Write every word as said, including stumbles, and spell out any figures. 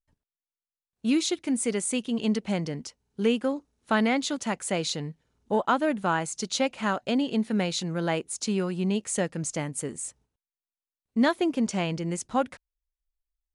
You should consider seeking independent, legal, financial taxation, or other advice to check how any information relates to your unique circumstances. Nothing contained in this podcast